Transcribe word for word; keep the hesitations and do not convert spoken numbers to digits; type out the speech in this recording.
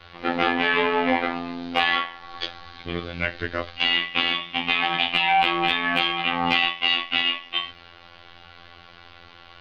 Smooth and neck pickup.